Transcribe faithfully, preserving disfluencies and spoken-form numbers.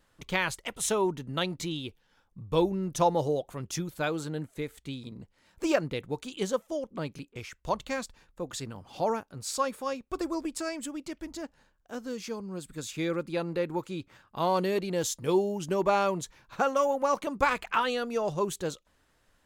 Cast episode ninety, Bone Tomahawk from two thousand fifteen. The Undead Wookiee is a fortnightly-ish podcast focusing on horror and sci-fi, but there will be times where we dip into other genres because here at the Undead Wookiee, our nerdiness knows no bounds. Hello and welcome back. I am your host as